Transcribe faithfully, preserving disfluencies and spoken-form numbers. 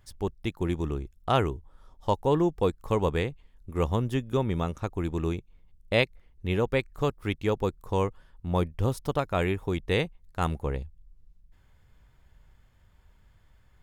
নিষ্পত্তি কৰিবলৈ আৰু সকলো পক্ষৰ বাবে গ্ৰহণযোগ্য মীমাংসা কৰিবলৈ এক নিৰপেক্ষ তৃতীয় পক্ষৰ মধ্যস্থতাকাৰীৰ সৈতে কাম কৰে।